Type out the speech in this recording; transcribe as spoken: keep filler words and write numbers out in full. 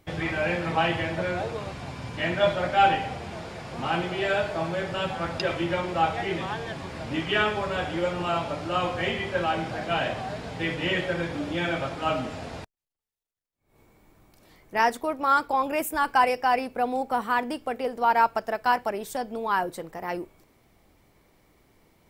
શ્રી નરેન્દ્રભાઈ કેન્દ્ર કેન્દ્ર સરકારે માનવીય સંવેદના શક્તિ અભિગમ દાખવીને દિવ્યાંગોના જીવનમાં બદલાવ કઈ રીતે લાવી શકાય તે દેશ અને દુનિયાને બતાવ્યું. રાજકોટમાં કોંગ્રેસના કાર્યકારી પ્રમુખ હાર્દિક પટેલ દ્વારા પત્રકાર પરિષદનું આયોજન કરાયું.